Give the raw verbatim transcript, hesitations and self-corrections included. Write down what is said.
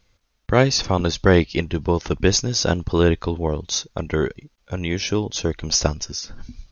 Price found his break into both the business and political worlds under unusual circumstances.